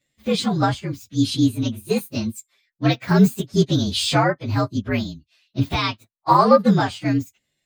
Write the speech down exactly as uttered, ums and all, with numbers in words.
beneficial mushroom species in existence when it comes to keeping a sharp and healthy brain. In fact, all of the mushrooms